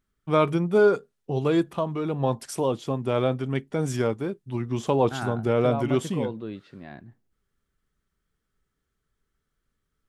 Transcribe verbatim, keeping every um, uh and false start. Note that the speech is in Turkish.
verdiğinde olayı tam böyle mantıksal açıdan değerlendirmekten ziyade duygusal açıdan Ha, değerlendiriyorsun travmatik ya. olduğu için yani.